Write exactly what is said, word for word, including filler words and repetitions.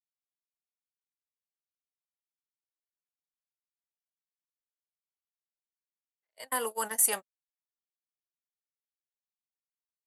En algunas siempre.